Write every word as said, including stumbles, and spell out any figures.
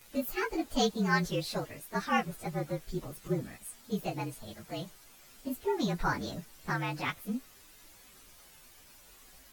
This habit of taking onto your shoulders the harvest of other people's bloomers, he said meditatively, is growing upon you, Comrade Jackson.